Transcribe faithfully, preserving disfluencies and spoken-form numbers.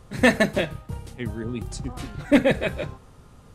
I really do.